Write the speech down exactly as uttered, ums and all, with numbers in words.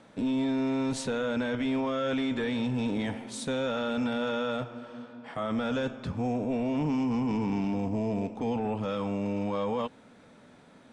الإنسان بوالديه إحسانا حملته أمه كرها ووضعها